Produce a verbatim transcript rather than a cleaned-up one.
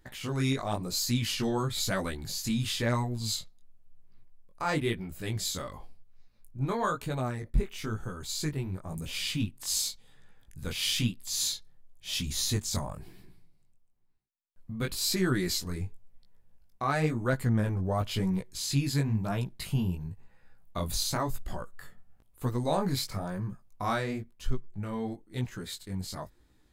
actually on the seashore selling seashells? I didn't think so. Nor can I picture her sitting on the sheets, the sheets she sits on. But seriously, I recommend watching season nineteen of South Park. For the longest time, I took no interest in South Park.